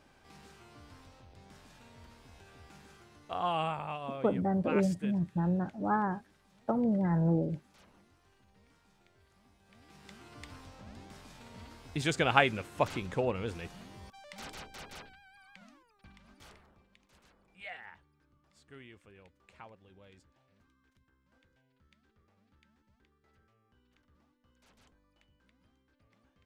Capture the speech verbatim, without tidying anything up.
Oh, กด you ดันตัวเองข bastard. นาดนั้นอะว่าต้องมีงานเลย He's just gonna hide in the fucking corner, isn't he? Yeah. Screw you for your cowardly ways.